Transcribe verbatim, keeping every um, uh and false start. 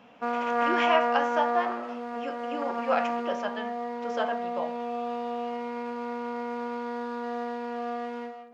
You have a certain you you you're attracted to a certain to certain people